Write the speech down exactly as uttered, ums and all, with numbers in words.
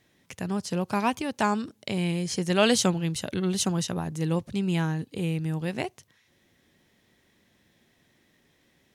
קטנות שלא קראתי אותם, שזה לא לשומרים, לא לשומרי שבת, זה לא פנימיה מעורבת.